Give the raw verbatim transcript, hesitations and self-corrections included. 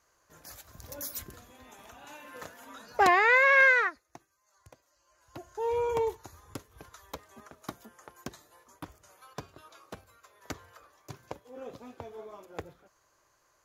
Urus,